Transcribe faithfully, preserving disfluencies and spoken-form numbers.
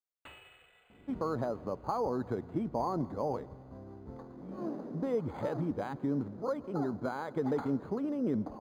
Paper has the power to keep on going. Big, heavy vacuums breaking your back and making cleaning impossible.